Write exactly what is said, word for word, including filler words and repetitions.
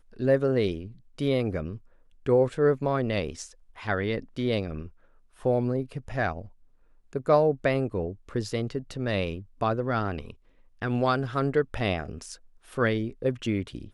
Leveille D'Enghien, daughter of my niece, Harriet D'Enghien, formerly Capel, the gold bangle presented to me by the Rani, and one hundred pounds, free of duty.